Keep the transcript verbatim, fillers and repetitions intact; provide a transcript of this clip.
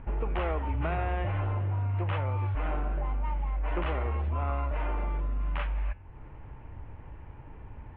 The world be mine. The world is mine. The world is mine.